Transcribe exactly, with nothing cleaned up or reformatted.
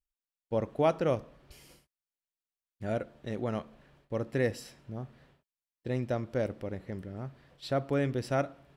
por cuatro. A ver, eh, bueno, por tres, ¿no? treinta amperes, por ejemplo, ¿no? Ya puede empezar